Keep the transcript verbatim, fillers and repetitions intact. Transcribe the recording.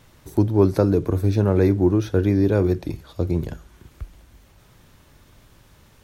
Futbol talde profesionalei buruz ari dira beti, jakina.